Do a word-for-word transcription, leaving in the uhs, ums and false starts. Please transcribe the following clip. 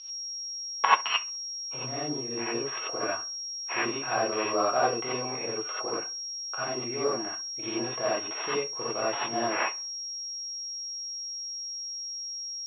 Enyaanya ibiri zirikutukura ziri aha rubaju rwa karoti emwe erikutukura kandi byona biine otaagi tukye orwa kinyaatsi.